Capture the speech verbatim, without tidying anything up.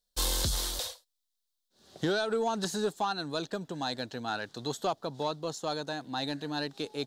Hello everyone, this is Irfan and welcome to My Country Marriott। तो दोस्तों आपका बहुत बहुत स्वागत है माई कंट्री मैरिट के एक